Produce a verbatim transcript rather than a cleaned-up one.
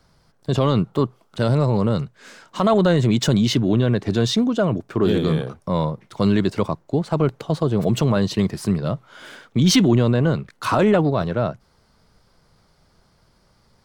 저는 또 제가 생각한 거는 하나구단이 지금 이천이십오 년에 대전 신구장을 목표로 예, 지금 예. 어, 건립에 들어갔고 삽을 터서 지금 엄청 많이 진행이 됐습니다. 이십오 년에는 가을 야구가 아니라